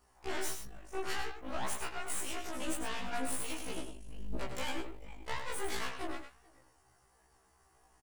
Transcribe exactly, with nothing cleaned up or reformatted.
Plus, what someone saved to these nine months safely. But then, that doesn't happen.